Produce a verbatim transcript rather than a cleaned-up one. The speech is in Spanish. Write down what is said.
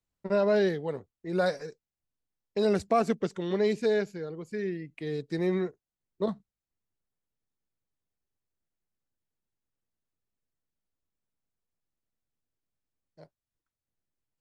nave, bueno, y la, en el espacio, pues como una I C S, algo así, que tienen, ¿no?